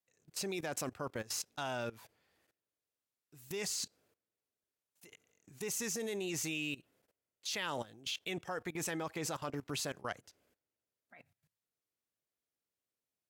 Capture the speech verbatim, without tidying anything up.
to me, that's on purpose of this. Th- this isn't an easy challenge, in part because M L K is one hundred percent right. Right.